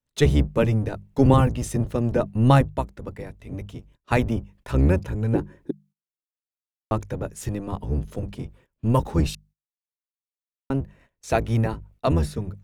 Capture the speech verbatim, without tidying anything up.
ꯆꯍꯤ ꯄꯔꯤꯡꯗ ꯀꯨꯃꯥꯔꯒꯤ ꯁꯤꯟꯐꯝꯗ ꯃꯥꯏ ꯄꯥꯛꯇꯕ ꯀꯌꯥ ꯊꯦꯡꯅꯈꯤ ꯍꯥꯏꯗꯤ ꯊꯪꯅ ꯊꯪꯅꯅ ꯄꯥꯛꯇꯕ ꯁꯤꯅꯦꯃꯥ ꯑꯍꯨꯝ ꯐꯣꯡꯈꯤ ꯃꯈꯣꯏ ꯁꯥꯒꯤꯅꯥ ꯑꯃꯁꯨꯡ